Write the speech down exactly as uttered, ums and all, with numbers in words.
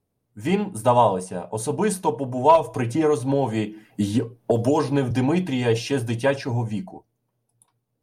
Він, здавалося, особисто побував при тій розмові й обожнив Димитрія ще з дитячого віку.